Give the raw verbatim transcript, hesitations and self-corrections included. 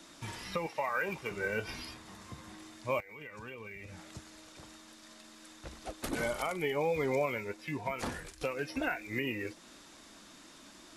so far into this. Boy, we are really... Yeah, I'm the only one in the two hundred, so it's not me.